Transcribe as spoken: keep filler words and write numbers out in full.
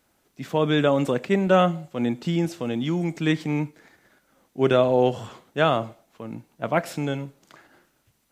Die Vorbilder unserer Kinder, von den Teens, von den Jugendlichen oder auch ja, von Erwachsenen.